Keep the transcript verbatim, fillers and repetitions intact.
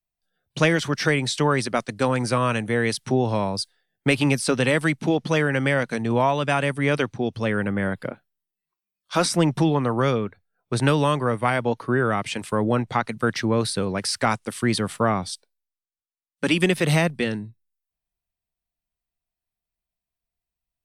Players were trading stories about the goings-on in various pool halls, making it so that every pool player in America knew all about every other pool player in America. Hustling pool on the road was no longer a viable career option for a one-pocket virtuoso like Scott the Freezer Frost. But even if it had been,